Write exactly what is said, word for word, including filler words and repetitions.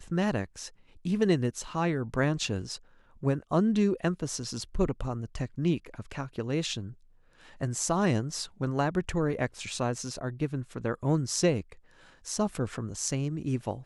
Mathematics, even in its higher branches, when undue emphasis is put upon the technique of calculation, and science, when laboratory exercises are given for their own sake, suffer from the same evil.